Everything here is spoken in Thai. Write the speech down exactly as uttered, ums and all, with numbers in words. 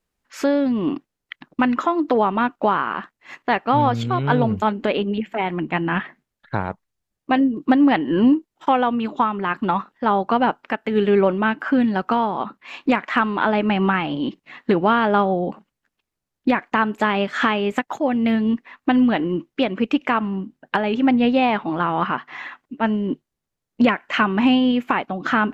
ซึ่งมันคล่องตัวมากกว่าแต่อืก็ชอบอารมณ์ตอนมตัวเองมีแฟนเหมือนกันนะครับมันมันเหมือนพอเรามีความรักเนาะเราก็แบบกระตือรือร้นมากขึ้นแล้วก็อยากทำอะไรใหม่ๆหรือว่าเราอยากตามใจใครสักคนหนึ่งมันเหมือนเปลี่ยนพฤติกรรมอะไรที่มันแย่ๆของเราอะค่ะมันอยากทำให้ฝ่ายตรงข้าม